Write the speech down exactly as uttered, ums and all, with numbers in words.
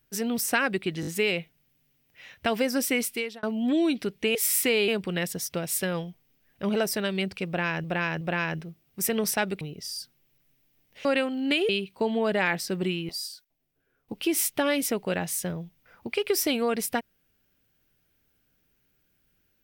e não sabe o que dizer? Talvez você esteja há muito tempo nessa situação. É um relacionamento quebrado, brado, brado. Você não sabe o que é isso. Senhor, eu nem sei como orar sobre isso. O que está em seu coração? O que, que o Senhor está